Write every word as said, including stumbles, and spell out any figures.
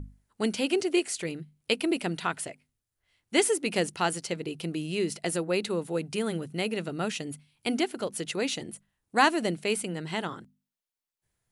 When taken to the extreme, it can become toxic. This is because positivity can be used as a way to avoid dealing with negative emotions in difficult situations, rather than facing them head-on.